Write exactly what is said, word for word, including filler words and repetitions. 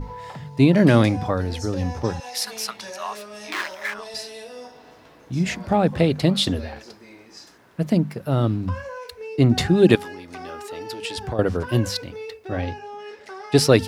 The inner knowing part is really important. You sense something's off in the air in your house. You should probably pay attention to that. I think um, intuitively we know things, which is part of our instinct, right? Just like